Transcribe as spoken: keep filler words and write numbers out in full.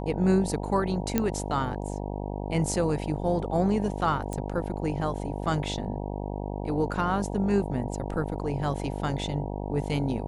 It moves according to its thoughts. And so if you hold only the thoughts of perfectly healthy function, it will cause the movements of perfectly healthy function within you.